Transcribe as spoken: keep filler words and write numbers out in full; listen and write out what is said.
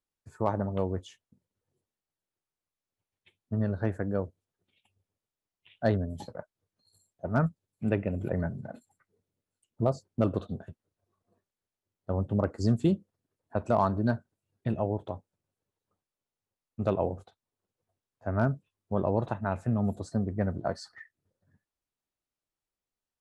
في واحدة ما جاوبتش. مين اللي خايفة تجاوب؟ أيمن يا شباب. تمام؟ ده الجانب الأيمن من القلب. خلاص؟ ده البطن الأيمن. لو أنتم مركزين فيه هتلاقوا عندنا الأورطة. ده الأورطة. تمام؟ والأورطة إحنا عارفين إنهم متصلين بالجانب الأيسر.